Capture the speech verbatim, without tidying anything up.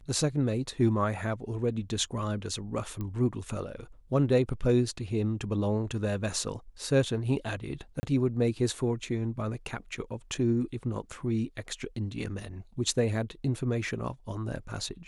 The second mate, whom I have already described as a rough and brutal fellow, one day proposed to him to belong to their vessel, certain, he added, that he would make his fortune by the capture of two, if not three, extra India men, which they had information of on their passage.